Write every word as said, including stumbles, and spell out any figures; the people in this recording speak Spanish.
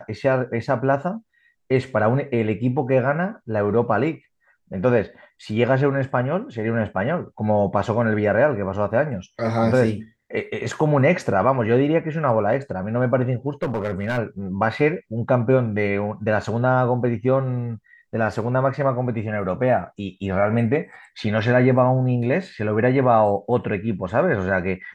esa, esa plaza es para un- el equipo que gana la Europa League. Entonces, si llega a ser un español, sería un español, como pasó con el Villarreal, que pasó hace años. Ajá, Entonces, sí. e- e- es como un extra, vamos, yo diría que es una bola extra. A mí no me parece injusto porque al final va a ser un campeón de, un- de la segunda competición, de la segunda máxima competición europea. Y, y realmente, si no se la lleva un inglés, se lo hubiera llevado otro equipo, ¿sabes? O sea que